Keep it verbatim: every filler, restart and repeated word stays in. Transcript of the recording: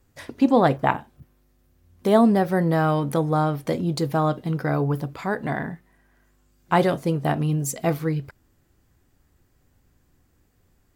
People like that. They'll never know the love that you develop and grow with a partner. I don't think that means every